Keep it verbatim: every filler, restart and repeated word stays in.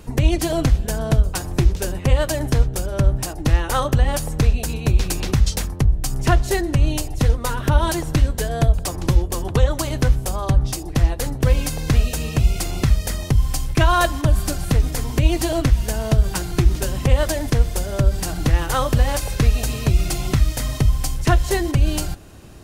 Angel of love, I think the heavens above have now blessed me. Touching me till my heart is filled up. I'm overwhelmed with the thought you have embraced me. God must have sent an angel of love. I think the heavens above have now blessed me. Touching me